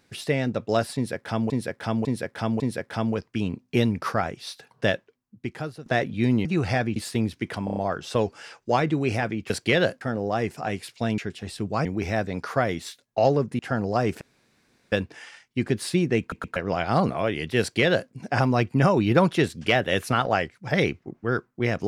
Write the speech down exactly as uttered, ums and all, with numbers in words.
understand the blessings that come with that come with that come with that come with being in Christ. That because of that union, you have these things become ours. So why do we have each? Just get it. Eternal life. I explained, church. I said, why do we have in Christ all of the eternal life? And you could see they were like, I don't know, you just get it. I'm like, no, you don't just get it. It's not like, hey, we're we have